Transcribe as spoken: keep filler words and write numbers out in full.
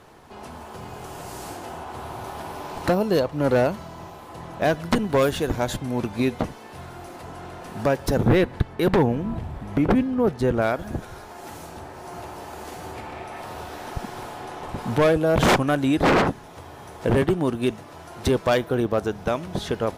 তাহলে আপনারা একদিন বয়সের হাঁস মুরগির বাচ্চার রেট এবং বিভিন্ন জেলার ব্রয়লার সোনালীর রেডি মুরগির যে পাইকারি বাজার দাম সেটা